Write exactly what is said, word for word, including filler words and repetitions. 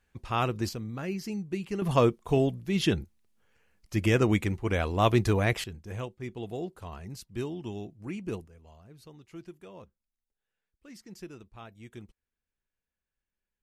part of this amazing beacon of hope called Vision. Together we can put our love into action to help people of all kinds build or rebuild their lives on the truth of God. Please consider the part you can play.